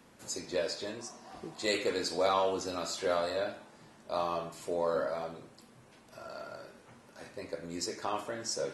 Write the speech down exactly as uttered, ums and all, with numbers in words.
suggestions. Jacob as well was in Australia um, for, um, uh, I think, a music conference, a